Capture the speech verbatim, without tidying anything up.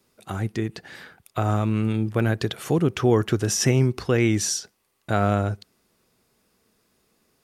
I did um, when I did a photo tour to the same place uh,